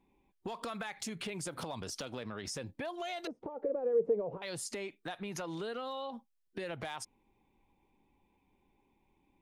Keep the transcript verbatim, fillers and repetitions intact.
Welcome back to Kings of Columbus. Doug Lesmerises and Bill Landis talking about everything Ohio State. That means a little bit of basketball.